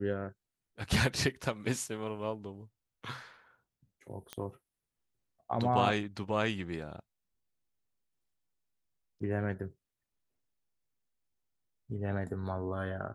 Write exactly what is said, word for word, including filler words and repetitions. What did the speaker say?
bu ya. Gerçekten Messi mi Ronaldo mu? Çok zor. Ama Dubai, Dubai gibi ya. Bilemedim. Bilemedim vallahi ya.